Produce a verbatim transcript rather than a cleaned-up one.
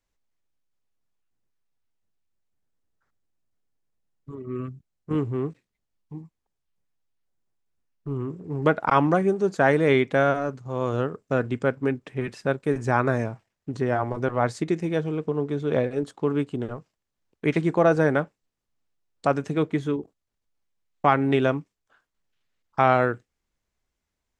হুম হুম হুম হুম হুম but আমরা কিন্তু চাইলে এটা ধর ডিপার্টমেন্ট হেড স্যারকে জানায়া যে আমাদের ভার্সিটি থেকে আসলে কোনো কিছু অ্যারেঞ্জ করবে কিনা, এটা কি করা যায় না? তাদের থেকেও কিছু ফান্ড নিলাম। আর